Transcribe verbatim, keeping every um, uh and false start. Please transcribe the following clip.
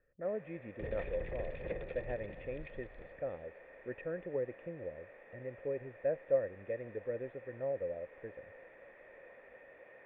Malagigi did not go far, but having changed his disguise, returned to where the king was, and employed his best art in getting the brothers of Rinaldo out of prison.